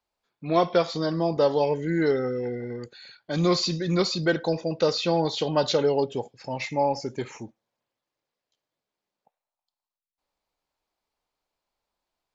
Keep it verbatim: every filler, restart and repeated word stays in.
Moi, personnellement, d'avoir vu euh, un aussi, une aussi belle confrontation sur match aller-retour. Franchement, c'était fou.